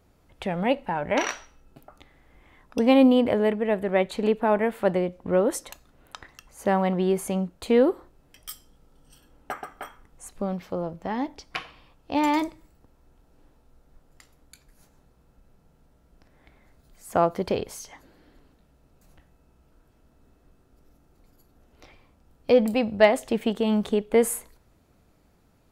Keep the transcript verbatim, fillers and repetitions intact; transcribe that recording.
turmeric powder. We're going to need a little bit of the red chili powder for the roast. So I'm going to be using two spoonful of that, and salt to taste. It'd be best if you can keep this